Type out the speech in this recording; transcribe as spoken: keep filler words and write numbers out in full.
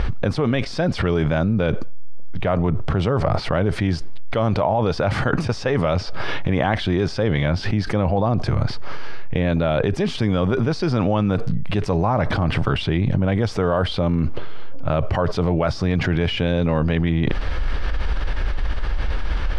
And so it makes sense, really, then, that God would preserve us, right? If he's gone to all this effort to save us, and he actually is saving us, he's going to hold on to us. And uh, it's interesting, though, th- this isn't one that gets a lot of controversy. I mean, I guess there are some uh, parts of a Wesleyan tradition, or maybe